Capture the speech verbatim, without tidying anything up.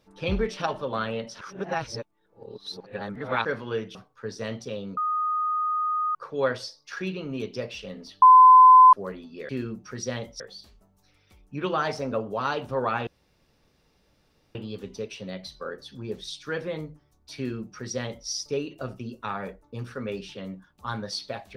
Cambridge Health Alliance, that's it. I'm privileged presenting course Treating the Addictions for forty years to present utilizing a wide variety of addiction experts. We have striven to present state-of-the-art information on the spectrum